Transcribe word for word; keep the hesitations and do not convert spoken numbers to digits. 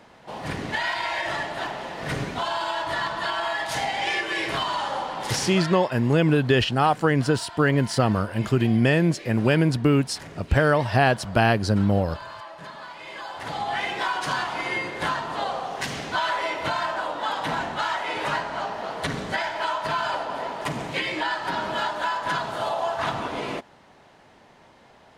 Seasonal and limited edition offerings this spring and summer, including men's and women's boots, apparel, hats, bags, and more.